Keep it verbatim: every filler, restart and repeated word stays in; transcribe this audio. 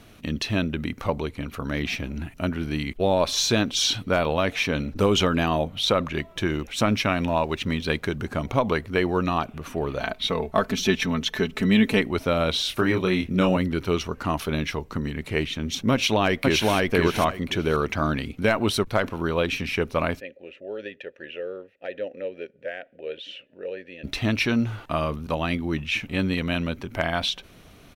intend to be public information. Under the law since that election, those are now subject to sunshine law, which means they could become public. They were not before that. So our constituents could communicate with us freely, knowing that those were confidential communications, much like much if like they were talking to their attorney. That was the type of relationship that I think was worthy to preserve. I don't know that that was really the intention of the language in the amendment that passed.